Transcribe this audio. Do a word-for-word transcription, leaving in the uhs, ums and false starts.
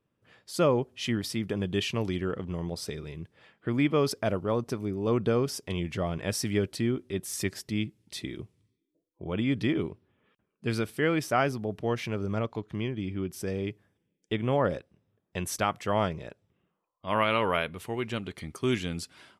So, she received an additional liter of normal saline. Her levos at a relatively low dose, and you draw an S C V O two, it's sixty-two. What do you do? There's a fairly sizable portion of the medical community who would say, ignore it and stop drawing it. All right, all right. Before we jump to conclusions,